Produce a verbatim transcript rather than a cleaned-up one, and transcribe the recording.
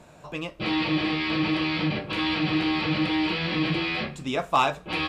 Upping it to the F five.